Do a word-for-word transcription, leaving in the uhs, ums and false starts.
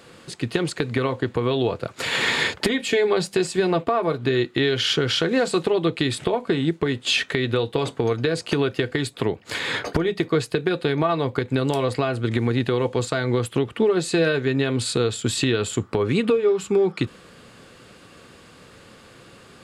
kitiems, kad gerokai pavėluota. Trypčiojimas ties vieną pavardę iš šalies atrodo keistokai, ypač kai dėl tos pavardės kyla tiek aistrų. Politikos stebėtojai mano, kad nenoras Landsbergį matyti Europos Sąjungos struktūrose vieniems susijęs su pavydo jausmu, kitiems